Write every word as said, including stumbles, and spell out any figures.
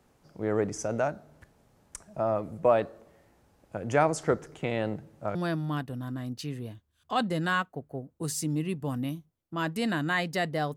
We already said that. Uh, but uh, JavaScript can... Nwe mmadụ na Nigeria. Ọ dị n'akụkụ osimiri Bonny ma dị na Niger Delta.